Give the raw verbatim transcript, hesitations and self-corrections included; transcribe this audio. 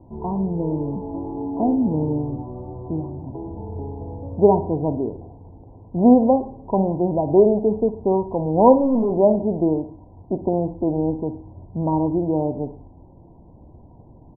Amém, amém e amém. Graças a Deus. Viva como um verdadeiro intercessor, como um homem e mulher de Deus e tenha experiências maravilhosas